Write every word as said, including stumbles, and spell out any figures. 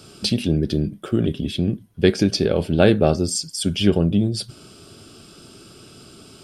Titel mit den „Königlichen“ wechselte er auf Leihbasis zu Girondins.